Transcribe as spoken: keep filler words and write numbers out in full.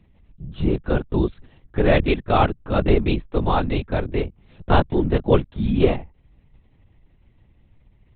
जेकर तुस credit card कदे भी इस्तेमाल नहीं करदे तां तुंदे कोल की है?